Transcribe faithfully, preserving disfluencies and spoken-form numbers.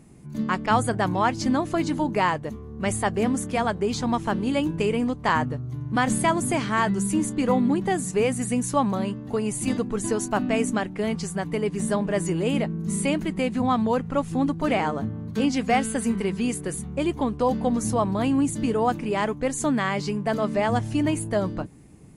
A causa da morte não foi divulgada, mas sabemos que ela deixa uma família inteira enlutada. Marcelo Serrado se inspirou muitas vezes em sua mãe, conhecido por seus papéis marcantes na televisão brasileira, sempre teve um amor profundo por ela. Em diversas entrevistas, ele contou como sua mãe o inspirou a criar o personagem da novela Fina Estampa.